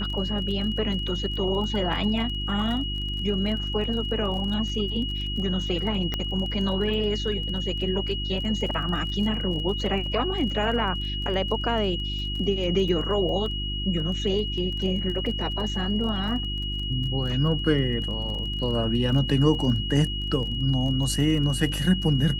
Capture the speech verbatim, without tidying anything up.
las cosas bien, pero entonces todo se daña. Ah, yo me esfuerzo, pero aún así, yo no sé, la gente como que no ve eso, yo no sé qué es lo que quieren, será máquina, robot, será que vamos a entrar a la, a la época de, de, de Yo Robot, yo no sé qué, qué es lo que está pasando. Ah. Bueno, pero todavía no tengo contexto, no, no sé, no sé qué responderte.